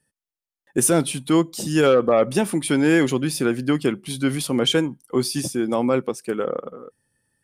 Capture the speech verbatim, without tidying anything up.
Et c'est un tuto qui, heu, bah, a bien fonctionné. Aujourd'hui, c'est la vidéo qui a le plus de vues sur ma chaîne. Aussi, c'est normal parce qu'elle, heu